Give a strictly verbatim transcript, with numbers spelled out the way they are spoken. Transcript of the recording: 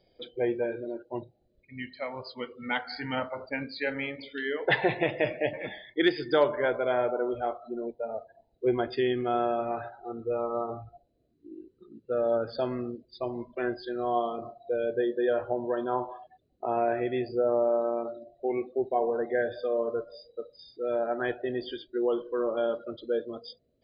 play the, the netphone. Can you tell us what Maxima Potencia means for you? It is a dog uh, that uh, that we have, you know, with uh, with my team uh, and uh, the, some some friends, you know, the, they they are home right now. Uh, it is uh, full full power, I guess. So that's that's uh, and I think it suits pretty well for uh, from today's match.